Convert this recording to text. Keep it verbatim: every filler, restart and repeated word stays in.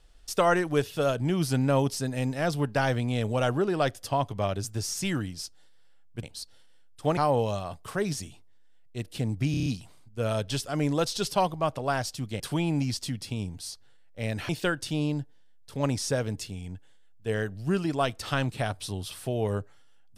started with uh, news and notes, and, and as we're diving in, what I really like to talk about is the series. twenty how uh, crazy it can be. The just, I mean, let's just talk about the last two games between these two teams. And twenty thirteen, twenty seventeen, they're really like time capsules for